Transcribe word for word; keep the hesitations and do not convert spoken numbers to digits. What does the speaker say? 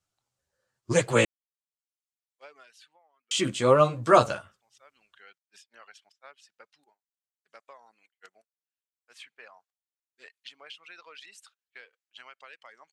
Liquid. Ouais, bah, souvent, hein, Shoot your own brother. responsable, donc euh, dessiner un responsable, c'est pas pour, hein. C'est papa, hein, donc euh, bon, pas super. Hein. Mais j'aimerais changer de registre. que J'aimerais parler par exemple